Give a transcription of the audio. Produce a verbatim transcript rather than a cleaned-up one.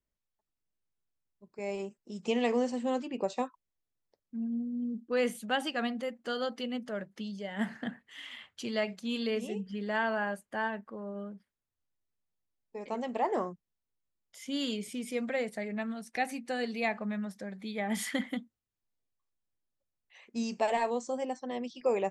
Ok. ¿Y tienen algún desayuno típico allá? Mm, Pues básicamente todo tiene tortilla. Chilaquiles, ¿Sí? enchiladas, tacos. ¿Pero tan temprano? Sí, sí, siempre desayunamos, casi todo el día comemos tortillas. Y para vos sos de la zona de México que la